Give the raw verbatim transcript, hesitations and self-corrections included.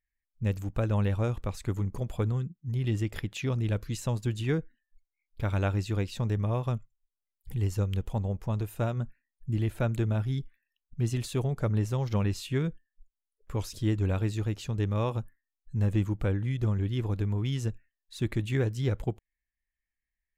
N'êtes-vous pas dans l'erreur parce que vous ne comprenez ni les Écritures ni la puissance de Dieu? Car à la résurrection des morts, les hommes ne prendront point de femmes, ni les femmes de mari, mais ils seront comme les anges dans les cieux. Pour ce qui est de la résurrection des morts, n'avez-vous pas lu dans le livre de Moïse ce que Dieu a dit à propos